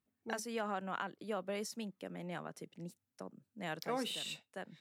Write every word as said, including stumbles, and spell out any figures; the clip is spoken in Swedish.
Men... Alltså jag har nog all... jag började sminka mig när jag var typ nitton. När jag hade tagit studenten.